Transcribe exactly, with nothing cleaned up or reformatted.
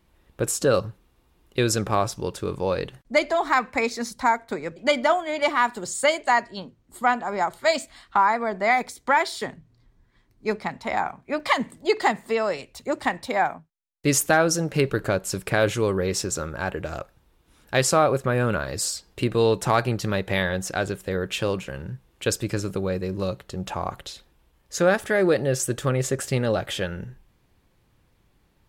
But still, it was impossible to avoid. They don't have patience to talk to you. They don't really have to say that in front of your face. However, their expression, you can tell. You can, you can feel it. You can tell. These thousand paper cuts of casual racism added up. I saw it with my own eyes, people talking to my parents as if they were children, just because of the way they looked and talked. So after I witnessed the twenty sixteen election,